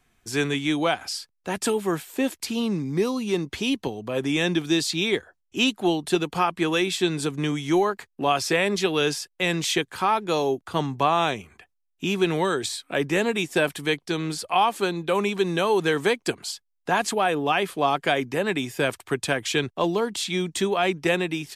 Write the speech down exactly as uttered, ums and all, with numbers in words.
in the U S That's over fifteen million people by the end of this year, equal to the populations of New York, Los Angeles, and Chicago combined. Even worse, identity theft victims often don't even know they're victims. That's why LifeLock Identity Theft Protection alerts you to identity